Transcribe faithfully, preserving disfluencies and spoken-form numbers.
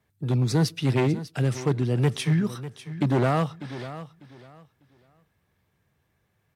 de nous inspirer à la fois de la nature et de l'art,